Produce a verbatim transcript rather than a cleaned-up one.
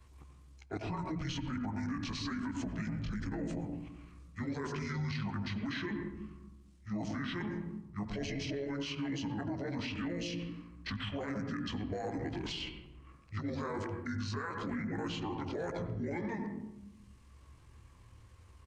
A critical piece of paper needed to save it from being taken over. You'll have to use your intuition, your vision, your puzzle-solving skills, and a number of other skills to try to get to the bottom of this. You will have exactly, when I start the clock, one